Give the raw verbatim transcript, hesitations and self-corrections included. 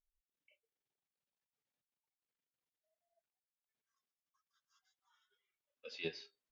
Así es.